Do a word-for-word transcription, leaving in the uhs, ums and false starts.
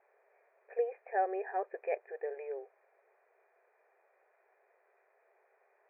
Please tell me how to get to The Leo.